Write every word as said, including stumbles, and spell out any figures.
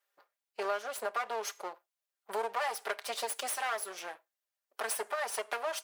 и ложусь на подушку. Вырубаюсь практически сразу же. Просыпаюсь от того, что